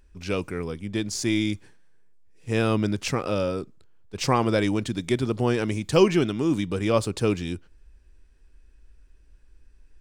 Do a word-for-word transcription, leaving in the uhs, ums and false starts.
Joker. Like, you didn't see him and the tra- uh, the trauma that he went to to get to the point. I mean, he told you in the movie, but he also told you